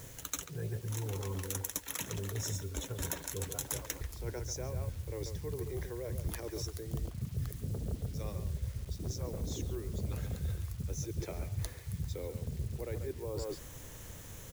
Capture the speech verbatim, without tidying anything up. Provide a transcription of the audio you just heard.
And I get the new one on there, and then this is the return to go back up. So I got this out, but I was totally incorrect in how this thing is on. So this is how it screws, not a zip tie. So what I did was